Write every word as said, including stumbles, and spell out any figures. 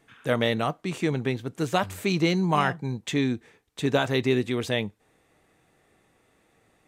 there may not be human beings, but does that feed in, Martin, yeah. to to that idea that you were saying?